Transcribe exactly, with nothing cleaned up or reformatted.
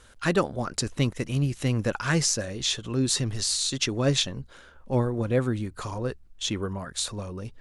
I don't want to think that anything that I say should lose him his situation, or whatever you call it, she remarked slowly.